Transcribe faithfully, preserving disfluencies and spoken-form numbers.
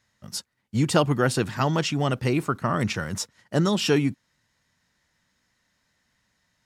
You tell Progressive how much you want to pay for car insurance, and they'll show you